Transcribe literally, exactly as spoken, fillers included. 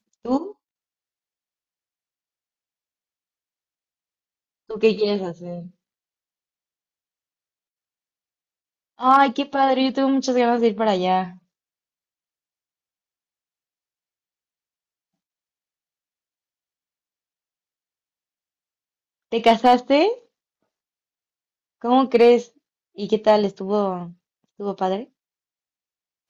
¿Tú? ¿Tú qué quieres hacer? Ay, qué padre, yo tengo muchas ganas de ir para allá. ¿Te casaste? ¿Cómo crees? ¿Y qué tal? ¿Estuvo, estuvo padre?